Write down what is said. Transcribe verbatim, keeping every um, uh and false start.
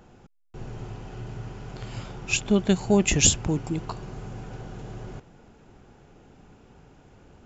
что ты хочешь спутник